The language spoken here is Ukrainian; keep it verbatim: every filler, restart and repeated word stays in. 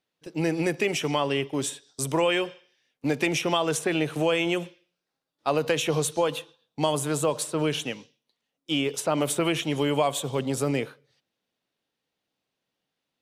Не, не тим, що мали якусь зброю, не тим, що мали сильних воїнів, але те, що Господь мав зв'язок з Всевишнім. І саме Всевишній воював сьогодні за них.